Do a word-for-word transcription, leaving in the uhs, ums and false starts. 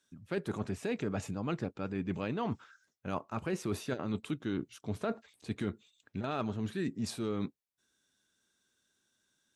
En fait, quand tu es sec, bah, c'est normal que tu n'as pas des, des bras énormes. Alors après, c'est aussi un autre truc que je constate, c'est que là, mon musclé, il se...